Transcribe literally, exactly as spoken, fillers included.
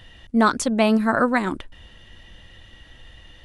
not to bang her around.